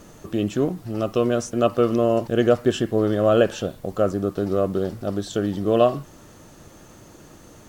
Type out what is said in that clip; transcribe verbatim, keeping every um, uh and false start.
pięciu, natomiast na pewno Ryga w pierwszej połowie miała lepsze okazje do tego, aby, aby strzelić gola.